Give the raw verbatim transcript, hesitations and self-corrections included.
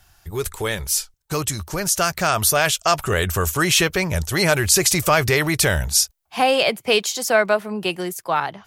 with Quince. Go to quince.com slash upgrade for free shipping and three sixty-five day returns. Hey, it's Paige DeSorbo from Giggly Squad.